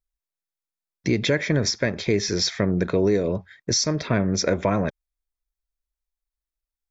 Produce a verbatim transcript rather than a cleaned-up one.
The ejection of spent cases from the Galil is sometimes a violent